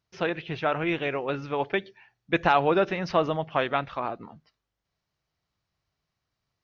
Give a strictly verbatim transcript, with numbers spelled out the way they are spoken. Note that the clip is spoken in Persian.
سایر کشورهای غیر عضو اوپک به تعهدات این سازمان پایبند خواهد ماند.